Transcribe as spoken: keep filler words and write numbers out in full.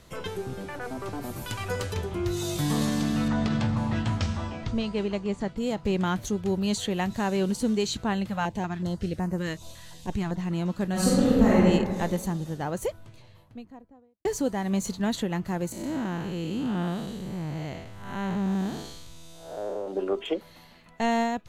මේ ගෙවිලා ගිය සතියේ අපේ මාතෘ භූමියේ ශ්‍රී ලංකාවේ උණුසුම් දේශපාලනික වාතාවරණය පිළිබඳව අපි අවධානය යොමු කරන පරිදි අද සඳුදා දවසේ මේ කාර්යය සෝදානමේ සිටිනවා ශ්‍රී ලංකාවේ